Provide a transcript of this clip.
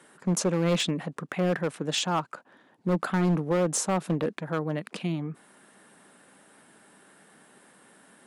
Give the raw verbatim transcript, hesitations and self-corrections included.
Consideration had prepared her for the shock. No kind word softened it to her when it came.